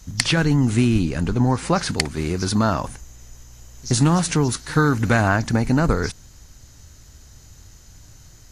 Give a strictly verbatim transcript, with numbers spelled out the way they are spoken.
jutting V under the more flexible V of his mouth. His nostrils curved back to make another